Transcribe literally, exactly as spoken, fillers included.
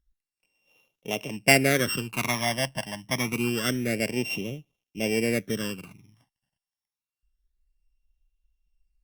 La campana va ser encarregada per l'emperadriu Anna de Rússia, neboda de Pere el Gran.